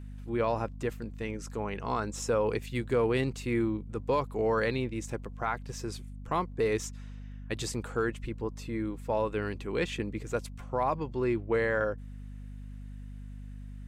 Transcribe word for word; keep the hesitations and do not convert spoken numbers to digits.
We all have different things going on. So if you go into the book or any of these type of practices prompt-based, I just encourage people to follow their intuition, because that's probably where